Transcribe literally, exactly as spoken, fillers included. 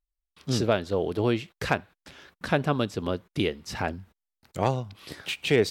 吃饭的时候，我都会看看他们怎么点餐。哦，确实，